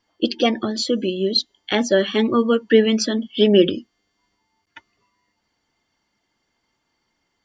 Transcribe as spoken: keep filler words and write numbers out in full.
It can also be used as a hangover prevention remedy.